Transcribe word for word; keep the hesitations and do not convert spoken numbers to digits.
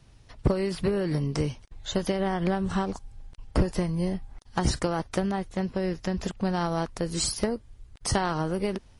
Poyuz bölündi. Şoterarlam halk köteni Aşgabatdan aýtdan poýuzdan Türkmenabadda düşsek, çağaly gelip